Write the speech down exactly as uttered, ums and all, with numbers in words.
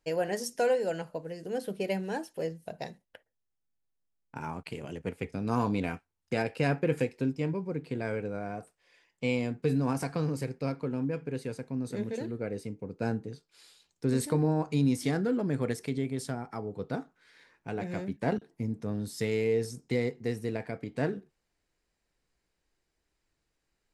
Eh, bueno, eso es todo lo que conozco, pero si tú me sugieres más, pues bacán. Ah, ok, vale, perfecto. No, mira, ya queda perfecto el tiempo porque la verdad, eh, pues no vas a conocer toda Colombia, pero sí vas a conocer muchos Ujú, lugares importantes. Entonces, ujú, como iniciando, lo mejor es que llegues a, a Bogotá, a la ujú, capital. Entonces, de- desde la capital